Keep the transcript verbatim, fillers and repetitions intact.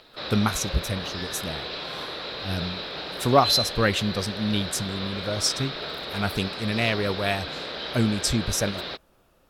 the massive potential that's there. Um, for us, aspiration doesn't need to mean university, and I think in an area where only two percent of